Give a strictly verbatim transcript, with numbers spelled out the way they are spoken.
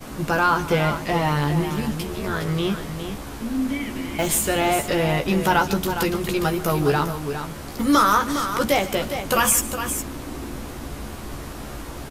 imparate eh, negli ultimi anni essere eh, imparato tutto in un clima di paura, ma potete tras- tras-